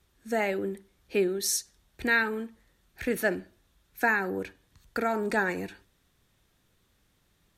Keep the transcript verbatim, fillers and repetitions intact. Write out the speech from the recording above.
fewn, hiws, pnawn, rhythm, fawr, grongaer.